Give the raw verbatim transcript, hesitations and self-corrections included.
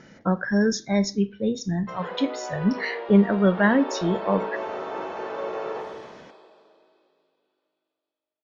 occurs as replacement of gypsum in a variety of